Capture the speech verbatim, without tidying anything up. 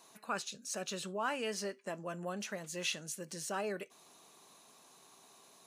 Questions such as, why is it that when one transitions, the desired